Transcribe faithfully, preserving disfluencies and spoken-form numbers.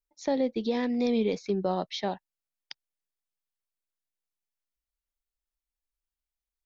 سال دیگه هم نمیرسیم به آبشار.